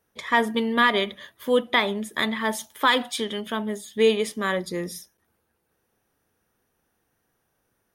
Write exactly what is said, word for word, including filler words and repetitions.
has been married four times and has five children from his various marriages.